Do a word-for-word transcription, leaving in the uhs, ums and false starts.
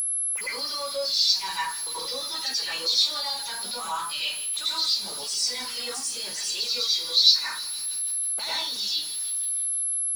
共同同志者だが、弟たちが幼少だったこともあって、長子のボスラフよんせいが政治を主導した。第二次